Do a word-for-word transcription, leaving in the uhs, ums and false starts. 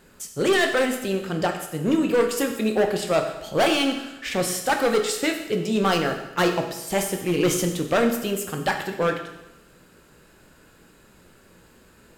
Leonard Bernstein conducts the New York Symphony Orchestra playing Shostakovich's Fifth in D minor. I obsessively listen to Bernstein's conducted work